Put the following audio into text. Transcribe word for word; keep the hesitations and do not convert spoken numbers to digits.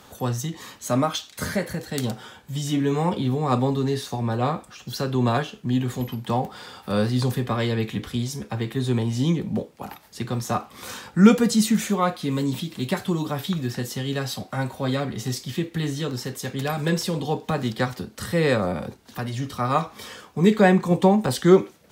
croisés, ça marche très très très bien. Visiblement, ils vont abandonner ce format-là, je trouve ça dommage, mais ils le font tout le temps. Euh, ils ont fait pareil avec les prismes, avec les Amazing, bon voilà, c'est comme ça. Le petit Sulfura qui est magnifique, les cartes holographiques de cette série-là sont incroyables, et c'est ce qui fait plaisir de cette série-là, même si on ne drop pas des cartes très, euh, enfin des ultra rares, on est quand même content parce que